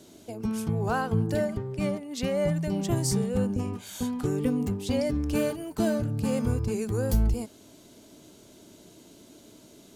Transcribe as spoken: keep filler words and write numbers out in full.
шуағымды кен жердің жүзіне күлімдеп жеткен көркем өте көптен